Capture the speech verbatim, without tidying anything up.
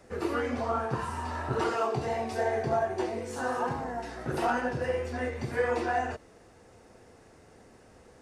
Three ones, the little things everybody hates. The finer things make you feel better.